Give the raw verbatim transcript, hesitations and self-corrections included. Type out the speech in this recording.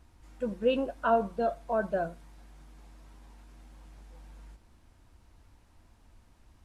to bring out the order.